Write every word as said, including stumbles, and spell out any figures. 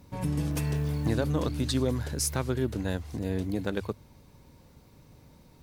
Niedawno odwiedziłem stawy rybne niedaleko